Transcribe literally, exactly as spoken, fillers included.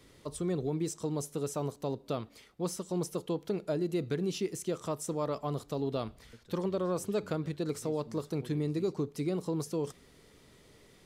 қатысумен он бес қылмыстық іс анықталыпты. Осы қылмыстық топтың әлі де бірнеше іске қатысы бары анықталуда. Тұрғындар арасында компьютерлік сауаттылықтың төмендігі көптеген қылмыстық